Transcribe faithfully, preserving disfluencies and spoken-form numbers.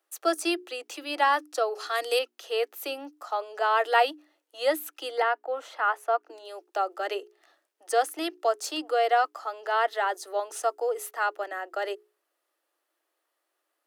त्यसपछि पृथ्वीराज चौहानले खेतसिंह खङ्गारलाई यस किल्लाको शासक नियुक्त गरे, जसले पछि गएर खङ्गार राजवंशको स्थापना गरे।